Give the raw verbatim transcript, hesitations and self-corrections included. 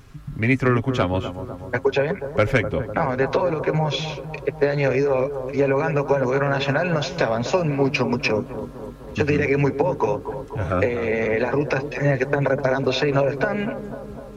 Ministro, lo escuchamos. ¿Me escucha bien? Perfecto. No, de todo lo que hemos este año ido dialogando con el gobierno nacional no se avanzó mucho, mucho. Yo te diría que muy poco. Eh, las rutas tenían que estar reparándose y no lo están.